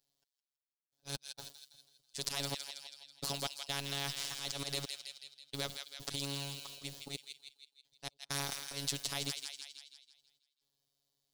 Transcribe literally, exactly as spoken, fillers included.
ชุดไทยของบันดันนะอาจจะไม่ได้แบบพิงวิบวิบแต่เป็นชุดไทย